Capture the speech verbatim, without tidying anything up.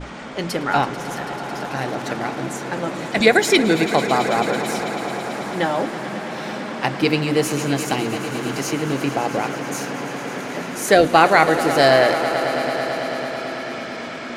And Tim Robbins oh, is in it. I love Tim Robbins. I love him. Have you ever seen a movie called Bob Roberts? No. I'm giving you this as an assignment. You need to see the movie Bob Roberts. So Bob Roberts is a